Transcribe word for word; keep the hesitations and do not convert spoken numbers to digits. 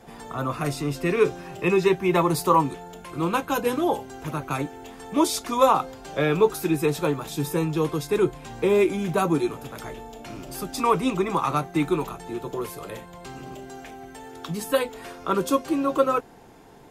あの配信してる エヌジェーピーダブリュー ストロングの中での戦い、もしくは、えー、モクスリー選手が今主戦場としてる エーイーダブリュー の戦い、うん、そっちのリングにも上がっていくのかっていうところですよね。うん、実際あの直近で行われ